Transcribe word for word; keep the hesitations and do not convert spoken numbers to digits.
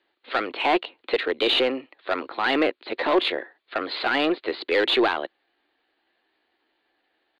From tech to tradition, from climate to culture, from science to spirituality.